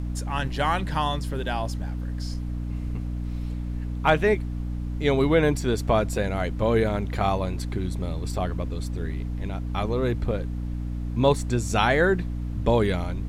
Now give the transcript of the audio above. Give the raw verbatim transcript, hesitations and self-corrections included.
on John Collins for the Dallas Mavericks. I think, you know, we went into this pod saying, all right, Bojan, Collins, Kuzma, let's talk about those three. And I, I literally put most desired Bojan